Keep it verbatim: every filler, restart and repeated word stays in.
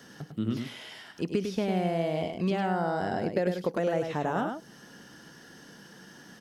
Mm-hmm. Υπήρχε μια υπέροχη κοπέλα, η Χαρά,